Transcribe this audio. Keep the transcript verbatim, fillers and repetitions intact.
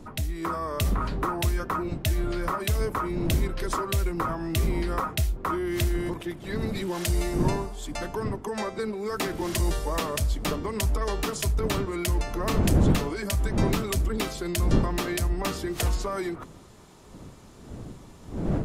No voy a cumplir, deja ya de fingir que solo eres mi amiga. Sí, porque quien dijo amigo, si te conozco más desnuda que con ropa. Si cuando no te hago caso te vuelve loca. Si lo dejaste con el otro y se nota, me llamas si en casa y en